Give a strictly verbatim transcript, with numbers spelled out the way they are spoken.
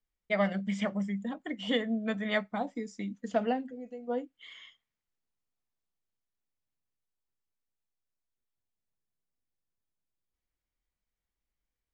Ya cuando empecé a depositar, porque no tenía espacio, sí. Esa blanca que tengo ahí.